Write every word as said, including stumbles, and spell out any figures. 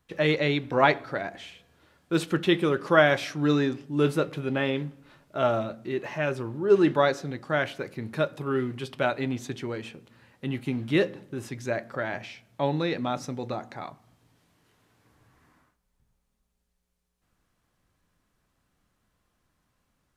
A A Bright Crash. This particular crash really lives up to the name. Uh, it has a really bright scented crash that can cut through just about any situation. And you can get this exact crash only at my symbol dot com.